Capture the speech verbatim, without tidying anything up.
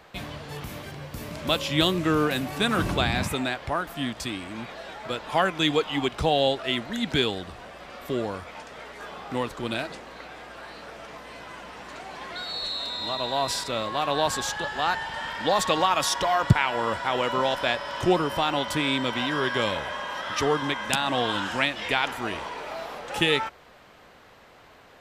Much younger and thinner class than that Parkview team, but hardly what you would call a rebuild for North Gwinnett. A lot of lost, a uh, lot of lost, a lot lost a lot of star power, however, off that quarterfinal team of a year ago. Jordan McDonald and Grant Godfrey kick.